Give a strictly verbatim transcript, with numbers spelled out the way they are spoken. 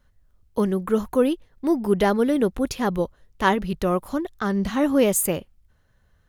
অনুগ্ৰহ কৰি মোক গুদামলৈ নপঠিয়াব। তাৰ ভিতৰখন আন্ধাৰ হৈ আছে।